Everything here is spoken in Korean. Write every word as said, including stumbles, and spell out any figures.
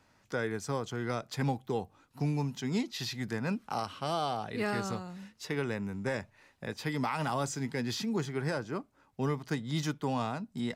이래서 저희가 제목도 궁금증이 지식이 되는 아하 이렇게 야. 해서 책을 냈는데 책이 막 나왔으니까 이제 신고식을 해야죠. 오늘부터 이 주 동안 이